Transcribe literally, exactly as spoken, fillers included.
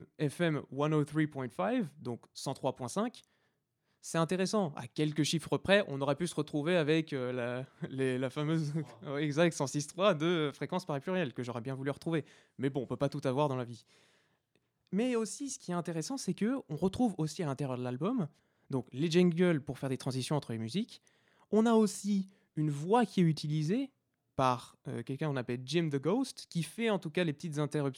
F M cent trois point cinq, donc cent trois point cinq, c'est intéressant. À quelques chiffres près, on aurait pu se retrouver avec euh, la, les, la fameuse exact cent six point trois de fréquence Paris Pluriel, que j'aurais bien voulu retrouver. Mais bon, on peut pas tout avoir dans la vie. Mais aussi, ce qui est intéressant, c'est qu'on retrouve aussi à l'intérieur de l'album, donc les jingles pour faire des transitions entre les musiques. On a aussi une voix qui est utilisée par euh, quelqu'un qu'on appelle Jim the Ghost, qui fait en tout cas les petites interrup-